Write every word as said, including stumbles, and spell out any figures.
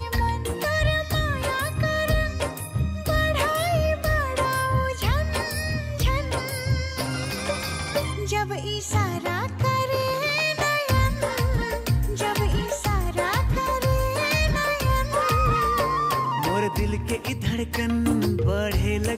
जब इशारा करे नयन, जब इशारा करे नयन, मोर दिल के धड़कन बढ़े लगे।